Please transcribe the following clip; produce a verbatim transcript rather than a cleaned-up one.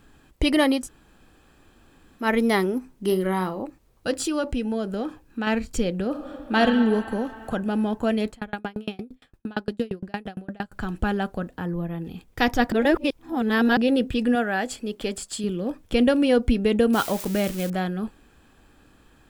Pigno ni mar nyang' gi rao. Ochiwo pi modho, mar tedo, mar luoko kod mamoko ne tara mang'eny mag Jo-Uganda modak Kampala kod alworane. Kata kamano, onama ni pigno rach nikech chilo, kendo miyo pi bedo ma ok ber ne dhano.